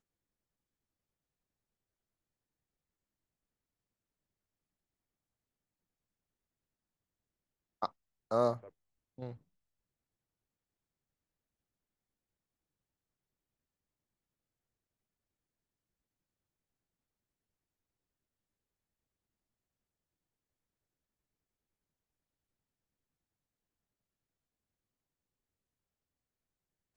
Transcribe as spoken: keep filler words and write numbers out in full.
اه. آه. مم.